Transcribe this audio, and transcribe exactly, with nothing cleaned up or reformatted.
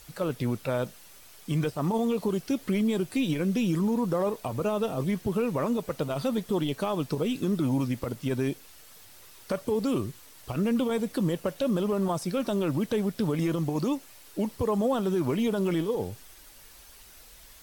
கலட்டிவிட்டார். இந்த சம்பவங்கள் குறித்து பிரீமியருக்கு இரண்டு இருநூறு டாலர் அபராத அறிவிப்புகள் வழங்கப்பட்டதாக விக்டோரிய காவல்துறை இன்று உறுதிப்படுத்தியது. தற்போது பன்னெண்டு வயதுக்கு மேற்பட்ட மெல்பர்ன் வாசிகள் தங்கள் வீட்டை விட்டு வெளியேறும் போது உட்புறமோ அல்லது வெளியிடங்களிலோ